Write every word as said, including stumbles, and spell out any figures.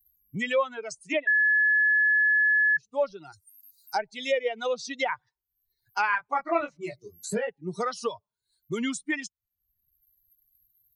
Миллионы расстреляны, уничтожена. Артиллерия на лошадях. А патронов нету. Представляете? Ну хорошо. Но не успели...